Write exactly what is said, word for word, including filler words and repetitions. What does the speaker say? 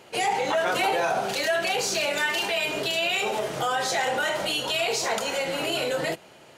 ये लोग शेरवानी पहन के और शरबत पी के शादी कर ली।